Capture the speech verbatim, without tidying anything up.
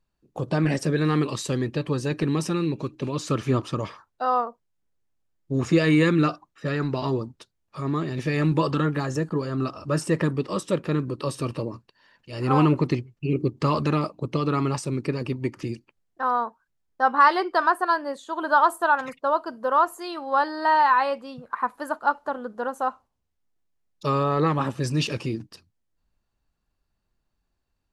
كنت اعمل حسابي ان انا اعمل اسايمنتات واذاكر مثلا، ما كنت بأثر فيها بصراحه. اه. وفي ايام لا، في ايام بعوض. فاهمه؟ يعني في ايام بقدر ارجع اذاكر وايام لا، بس هي كانت بتأثر، كانت بتأثر طبعا. يعني لو انا اه. ما كنتش بشتغل كنت هقدر كنت اقدر اعمل احسن من كده اكيد بكتير. اه. طب هل انت مثلا الشغل ده اثر على مستواك الدراسي ولا عادي حفزك اكتر للدراسة؟ آه لا، ما حفزنيش اكيد.